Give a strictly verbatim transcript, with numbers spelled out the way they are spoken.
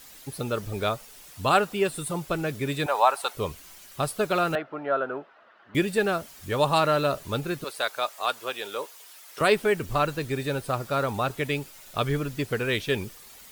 ఈ సందర్భంగా భారతీయ సుసంపన్న గిరిజన వారసత్వం, హస్తకళా నైపుణ్యాలను గిరిజన వ్యవహారాల మంత్రిత్వ శాఖ ఆధ్వర్యంలో ట్రైఫెడ్ భారత గిరిజన సహకార మార్కెటింగ్ అభివృద్ధి ఫెడరేషన్